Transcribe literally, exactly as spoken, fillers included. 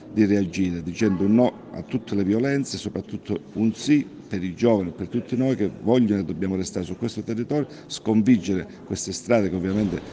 di reagire dicendo un no a tutte le violenze, soprattutto un sì per i giovani, per tutti noi che vogliono e dobbiamo restare su questo territorio, sconfiggere queste strade che ovviamente